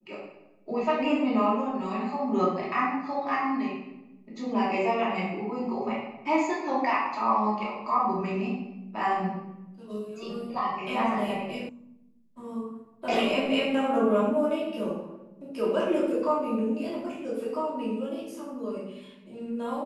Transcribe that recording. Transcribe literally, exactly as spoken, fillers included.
kiểu ui phát điên với nó luôn, nói không được lại ăn không ăn này. Nói chung là cái giai đoạn này phụ huynh cũng phải hết sức thông cảm cho kiểu con của mình ấy. Và Trời chị nghĩ ơi, là cái giai em đoạn này này em ờ, dạo này em em đau đầu lắm luôn ấy, kiểu kiểu bất lực với con mình, đúng nghĩa là bất lực với con mình luôn ấy, xong rồi ừ, nó